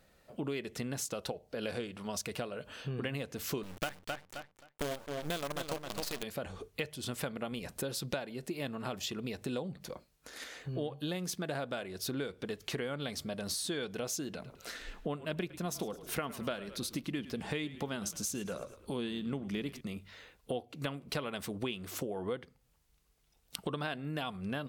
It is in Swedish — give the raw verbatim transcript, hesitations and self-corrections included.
Och då är det till nästa topp eller höjd, vad man ska kalla det. Mm. Och den heter full back, back, back, back. Och, och mellan de här topparna så är det ungefär femtonhundra meter, så berget är en och en halv kilometer långt, va? Mm. Och längs med det här berget så löper det ett krön längs med den södra sidan. Och när britterna står framför berget så sticker det ut en höjd på vänster sida och i nordlig riktning. Och de kallar den för Wing Forward. Och de här namnen